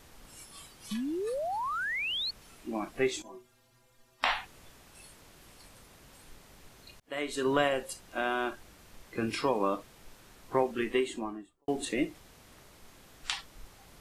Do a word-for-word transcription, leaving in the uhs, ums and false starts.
You want this one. There's a L E D uh, controller. Probably this one is faulty.